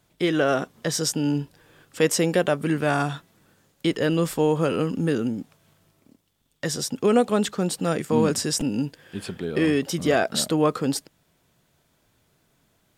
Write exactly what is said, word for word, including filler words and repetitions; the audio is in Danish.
Eller, altså sådan, for jeg tænker, der vil være et andet forhold mellem altså sådan undergrundskunstnere i forhold mm. til sådan, øh, de der ja. store kunst.